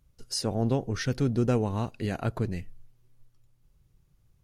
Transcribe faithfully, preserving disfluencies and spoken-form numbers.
se rendant au château d'Odawara et à Hakone.